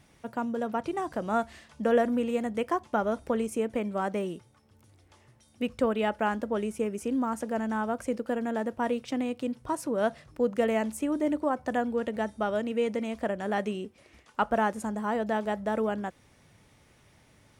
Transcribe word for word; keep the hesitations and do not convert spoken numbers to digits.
කම්බල වටිනාකම ඩොලර් මිලියන දෙකක් බව පොලිසිය පෙන්වා දෙයි. වික්ටෝරියා ප්‍රාන්ත පොලිසිය විසින් මාස ගණනාවක් සිදු කරන ලද පරීක්ෂණයකින් පසුව පුද්ගලයන් සිව් දෙනෙකු අත්අඩංගුවට ගත් බව නිවේදනය කරන ලදී. අපරාධ සඳහා යොදාගත් දරුවන්